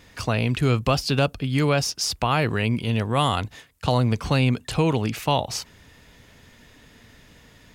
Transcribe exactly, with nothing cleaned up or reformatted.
claimed to have busted up a U S spy ring in Iran, calling the claim totally false.